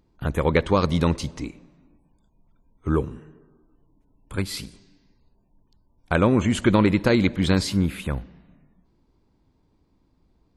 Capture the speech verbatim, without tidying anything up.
Interrogatoire d'identité. Long. Précis. Allant jusque dans les détails les plus insignifiants.